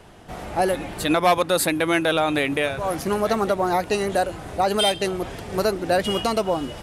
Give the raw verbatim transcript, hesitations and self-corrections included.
చిన్నబాబుతో sentiment ఎలా ఉంది NTR? Cinema మొత్తం అంతా బాగుంది, యాక్టింగ్ రాజమౌళి యాక్టింగ్ మొత్తం డైరెక్షన్ మొత్తం అంతా బాగుంది.